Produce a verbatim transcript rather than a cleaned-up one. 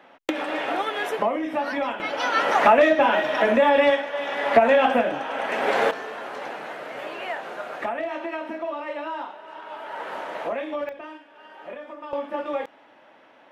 Mobilizazioan, kaleetan, jendea ere kaleratzen. Kalea ateratzeko garaia da. Oraingo honetan, erreforma bultzatu